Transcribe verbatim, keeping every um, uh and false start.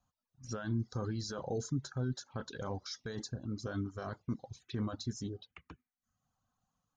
Seinen Pariser Aufenthalt hat er auch später in seinen Werken oft thematisiert.